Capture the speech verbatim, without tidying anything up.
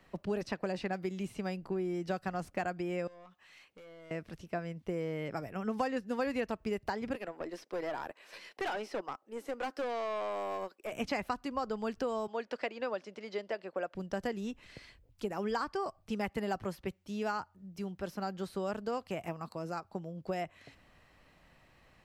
Oppure c'è quella scena bellissima in cui giocano a Scarabeo, eh, praticamente, vabbè, non, non, voglio, non voglio dire troppi dettagli perché non voglio spoilerare, però insomma mi è sembrato, eh, cioè è fatto in modo molto, molto carino e molto intelligente anche quella puntata lì, che da un lato ti mette nella prospettiva di un personaggio sordo, che è una cosa comunque